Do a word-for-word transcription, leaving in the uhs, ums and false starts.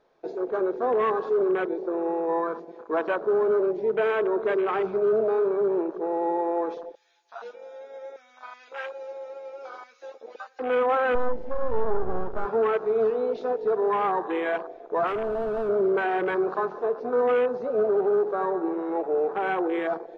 كالفراش المبثوث وتكون الجبال كالعهن المنفوش فهو في عيشة راضية وأما من خفت موازينه فأمه هاوية